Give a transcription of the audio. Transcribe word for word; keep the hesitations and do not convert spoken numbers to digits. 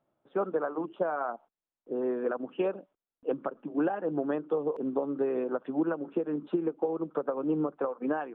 de la lucha eh, de la mujer, en particular en momentos en donde la figura de la mujer en Chile cobra un protagonismo extraordinario.